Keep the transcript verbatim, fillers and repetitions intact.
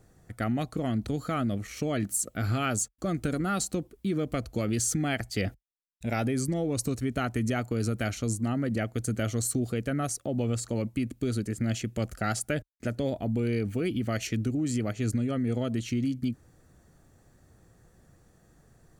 Макрон, Труханов, Шольц, газ, контрнаступ і випадкові смерті. Радий знову вас тут вітати, дякую за те, що з нами, дякую за те, що слухаєте нас, обов'язково підписуйтесь на наші подкасти, для того, аби ви і ваші друзі, ваші знайомі, родичі, рідні